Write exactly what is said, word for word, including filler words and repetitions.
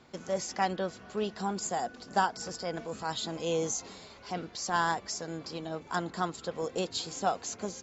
This kind of pre-concept that sustainable fashion is hemp sacks and, you know, uncomfortable, itchy socks, because